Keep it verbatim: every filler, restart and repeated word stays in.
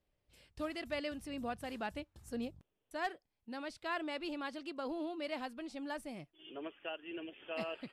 थोड़ी देर पहले उनसे हुई बहुत सारी बातें, सुनिए। सर नमस्कार, मैं भी हिमाचल की बहू हूँ, मेरे हस्बैंड शिमला से हैं। नमस्कार जी, नमस्कार।